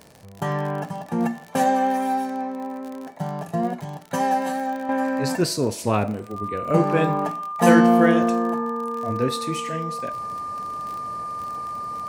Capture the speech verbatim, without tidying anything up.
It's this little slide move where we go open, third fret on those two strings. That